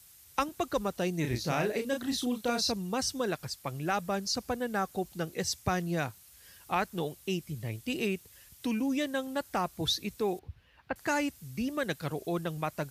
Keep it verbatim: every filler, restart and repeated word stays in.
Ang pagkamatay ni Rizal ay nagresulta sa mas malakas pang laban sa pananakop ng Espanya at noong eighteen ninety-eight tuluyan nang natapos ito at kahit di man nagkaroon ng matag